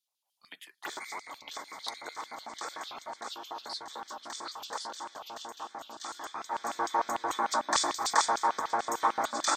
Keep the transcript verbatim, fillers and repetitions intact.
mit